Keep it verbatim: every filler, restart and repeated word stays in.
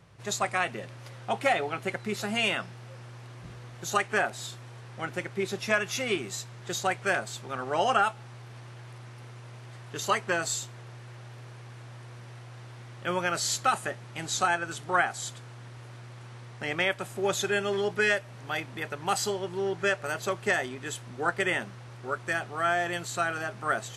just like I did. Okay, we're going to take a piece of ham, just like this. We're going to take a piece of cheddar cheese, just like this. We're going to roll it up, just like this, and we're going to stuff it inside of this breast. Now you may have to force it in a little bit, might have to muscle it a little bit, but that's okay. You just work it in. Work that right inside of that breast.